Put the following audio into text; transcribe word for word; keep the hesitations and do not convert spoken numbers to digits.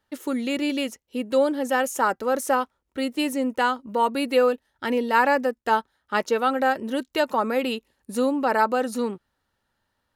ताची फुडली रिलीज ही दोन हजार सात वर्सा प्रीती जिंता, बॉबी देओल आनी लारा दत्ता हांचे वांगडा नृत्य कॉमेडी झूम बराबर झूम.